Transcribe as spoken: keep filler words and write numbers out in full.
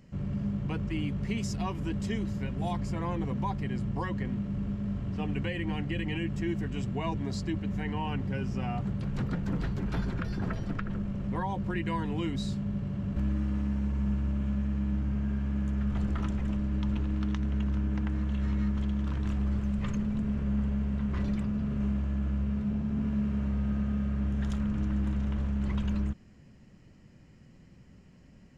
but the piece of the tooth that locks it onto the bucket is broken. So I'm debating on getting a new tooth or just welding the stupid thing on, because uh, they're all pretty darn loose.